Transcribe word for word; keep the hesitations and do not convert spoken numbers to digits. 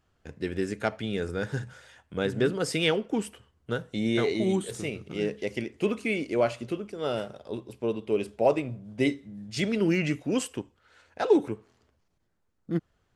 É, D V Ds e capinhas, né? Mas Uhum. mesmo assim é um custo, né? É o E, e, custo, assim, e, e exatamente. aquele, tudo que eu acho que tudo que na- os produtores podem de- diminuir de custo é lucro.